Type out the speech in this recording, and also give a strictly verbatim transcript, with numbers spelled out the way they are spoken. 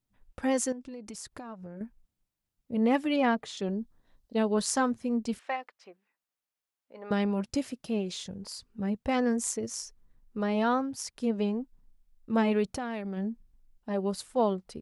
presently discover in every action there was something defective in my mortifications, my penances, my almsgiving, my retirement. I was faulty.